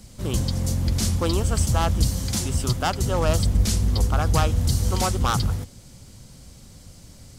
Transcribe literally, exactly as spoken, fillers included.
Conheça a cidade de Ciudad del Oeste, no Paraguai, no modo mapa.